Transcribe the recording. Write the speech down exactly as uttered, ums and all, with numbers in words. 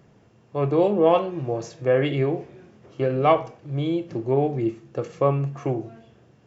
although Ron was very ill he allowed me to go with the film crew